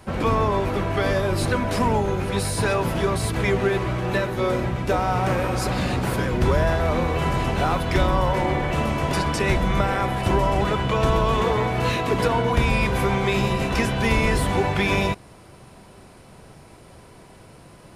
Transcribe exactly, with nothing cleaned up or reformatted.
Above the rest, improve yourself, your spirit never dies. Farewell, I've gone to take my throne above, but don't weep for me, 'cause this will be